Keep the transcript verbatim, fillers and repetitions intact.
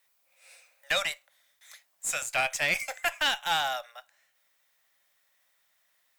Noted, says Dante. um,